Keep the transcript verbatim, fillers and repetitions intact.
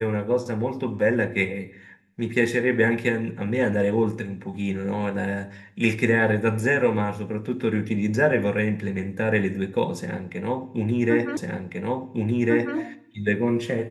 è una cosa molto bella che mi piacerebbe anche a, a me andare oltre un pochino, no? La- il creare da zero, ma soprattutto riutilizzare, vorrei implementare le due cose anche, no? Unire, Mhm, se anche, no? Unire mhm. i due concetti